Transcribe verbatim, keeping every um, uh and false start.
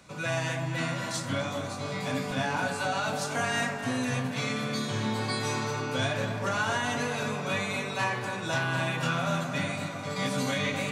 Blackness grows and the clouds obstruct the view, but a brighter way like the light of day is waiting.